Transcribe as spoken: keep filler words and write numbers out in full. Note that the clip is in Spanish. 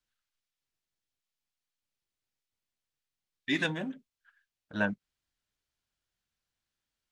¿Sí, también? La